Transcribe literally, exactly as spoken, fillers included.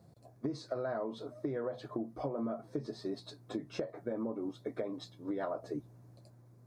This allows theoretical polymer physicists to check their models against reality.